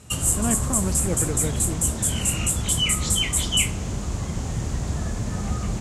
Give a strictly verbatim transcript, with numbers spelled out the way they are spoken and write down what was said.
And I promise never to vex you.